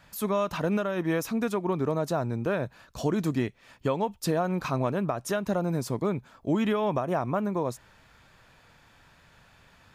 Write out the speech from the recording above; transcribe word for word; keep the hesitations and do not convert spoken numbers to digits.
수가 다른 나라에 비해 상대적으로 늘어나지 않는데 거리두기, 영업 제한 강화는 맞지 않다라는 해석은 오히려 말이 안 맞는 것 같습니다.